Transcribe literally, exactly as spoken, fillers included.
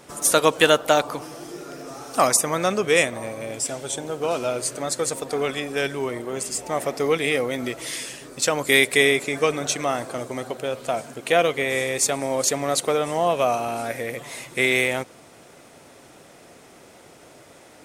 Sta coppia d'attacco? No, stiamo andando bene, stiamo facendo gol. La settimana scorsa ha fatto gol lui, questa settimana ha fatto gol io, quindi diciamo che, che, che i gol non ci mancano come coppia d'attacco. È chiaro che siamo, siamo una squadra nuova e, e